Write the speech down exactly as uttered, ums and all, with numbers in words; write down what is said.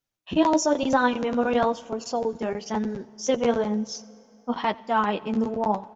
He also designed memorials for soldiers and civilians who had died in the war.